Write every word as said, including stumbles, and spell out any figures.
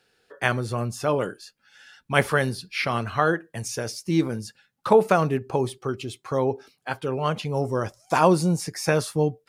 Amazon sellers. My friends Sean Hart and Seth Stevens co-founded Post Purchase Pro after launching over a thousand successful